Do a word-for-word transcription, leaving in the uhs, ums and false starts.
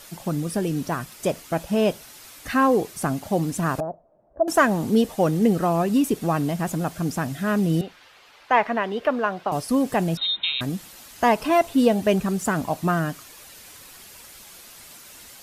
คนมุสลิมจากเจ็ดประเทศเข้าสังคมสหรัฐคำสั่งมีผลหนึ่งร้อยยี่สิบวันนะคะสำหรับคำสั่งห้ามนี้แต่ขณะนี้กำลังต่อสู้กันในศาลแต่แค่เพียงเป็นคำสั่งออกมา